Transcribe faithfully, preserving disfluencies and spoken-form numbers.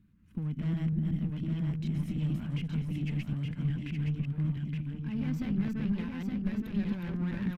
For them and other people to feel our to feel our connection. I guess I must be I guess I must be